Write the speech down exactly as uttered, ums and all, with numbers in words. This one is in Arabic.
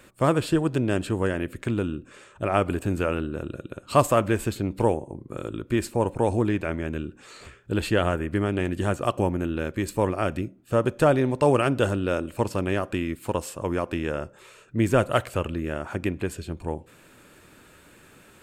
فهذا الشيء ودنا نشوفه يعني في كل الألعاب اللي تنزل على خاصة على البلاي ستيشن برو. البي اس فور برو هو اللي يدعم يعني الأشياء هذه، بما أنه يعني جهاز أقوى من البي اس فور العادي، فبالتالي المطور عنده الفرصة أنه يعطي فرص أو يعطي ميزات أكثر لحقين بلاي ستيشن برو.